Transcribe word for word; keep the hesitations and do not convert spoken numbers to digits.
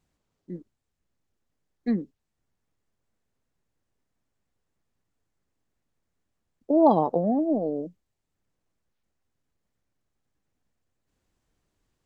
응, 응. 우와, 오.